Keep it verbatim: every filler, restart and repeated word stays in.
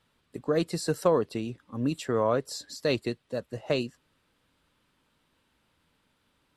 The greatest authority on meteorites stated that the height